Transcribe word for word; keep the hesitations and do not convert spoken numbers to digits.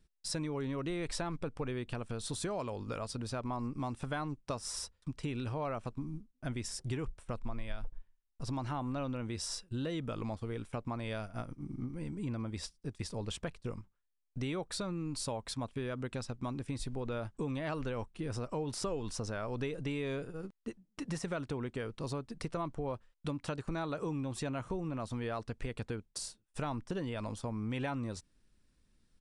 Senior, junior, det är exempel på det vi kallar för social ålder. Alltså det vill säga att man, man förväntas tillhöra för att en viss grupp för att man är, alltså man hamnar under en viss label om man så vill, för att man är äh, inom en viss, ett visst åldersspektrum. Det är också en sak som att vi, jag brukar säga att man, det finns ju både unga, äldre och alltså, old souls så att säga. Och det, det, det, det ser väldigt olika ut. Alltså, tittar man på de traditionella ungdomsgenerationerna som vi alltid pekat ut framtiden genom som millennials.